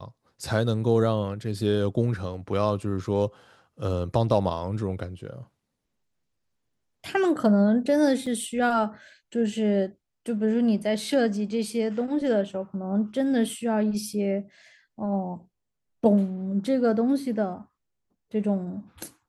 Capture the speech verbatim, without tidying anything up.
才能够让这些工程不要就是说，呃，帮倒忙这种感觉啊。他们可能真的是需要，就是就比如说你在设计这些东西的时候，可能真的需要一些，哦，懂这个东西的这种